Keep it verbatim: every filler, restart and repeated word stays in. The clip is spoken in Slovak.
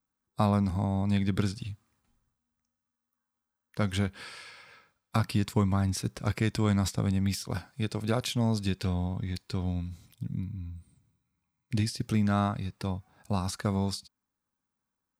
a len ho niekde brzdí. Takže aký je tvoj mindset, aké je tvoje nastavenie mysle? Je to vďačnosť, je to, je to mm, disciplína, je to láskavosť?